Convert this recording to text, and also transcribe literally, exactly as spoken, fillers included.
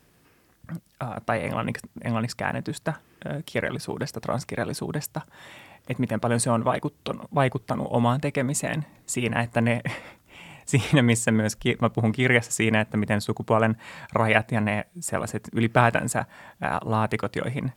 ää, tai englanniksi, englanniksi käännetystä ää, kirjallisuudesta, transkirjallisuudesta, että miten paljon se on vaikuttanut, vaikuttanut omaan tekemiseen siinä, että ne, siinä missä myös, mä puhun kirjassa siinä, että miten sukupuolen rajat ja ne sellaiset ylipäätänsä ää, laatikot, joihin